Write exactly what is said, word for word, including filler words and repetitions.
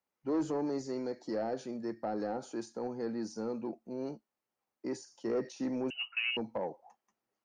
Dois homens em maquiagem de palhaço estão realizando um esquete musical no palco.